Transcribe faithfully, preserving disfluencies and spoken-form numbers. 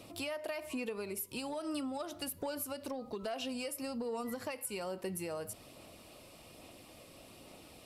атрофировались, и он не может использовать руку, даже если бы он захотел это делать.